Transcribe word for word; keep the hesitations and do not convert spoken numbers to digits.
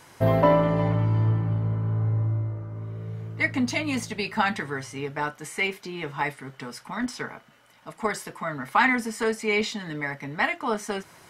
There continues to be controversy about the safety of high fructose corn syrup. Of course, the Corn Refiners Association and the American Medical Association